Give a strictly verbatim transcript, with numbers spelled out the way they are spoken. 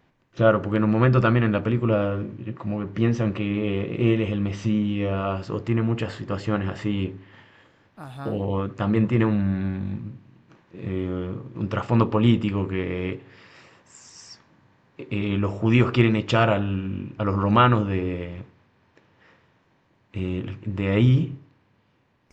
Claro, porque en un momento también en la película eh, como que piensan que él es el Mesías o tiene muchas situaciones así. Ajá. O también tiene un, eh, un trasfondo político que s- eh, los judíos quieren echar al- a los romanos de, eh, de ahí